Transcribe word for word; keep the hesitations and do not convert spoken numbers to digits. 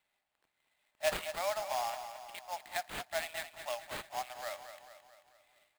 As he rode along, people kept spreading their cloaks on the road.